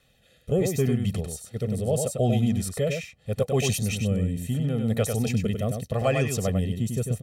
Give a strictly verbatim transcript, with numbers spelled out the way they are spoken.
про историю Битлз, который назывался All You Need Is Cash. Это очень смешной фильм. Мне кажется, он очень британский. Провалился в Америке, естественно.